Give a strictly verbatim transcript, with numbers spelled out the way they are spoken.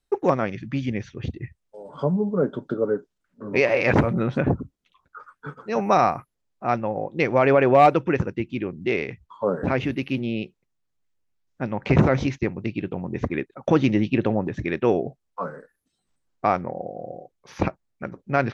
よくはないんです、ビジネスとして。半分ぐらい取ってかれるの。いやいや、そんな。でもまあ、あのね、我々ワードプレスができるんで、はい、最終的にあの決算システムもできると思うんですけれど、個人でできると思うんですけれど、はい、あのさな、なんで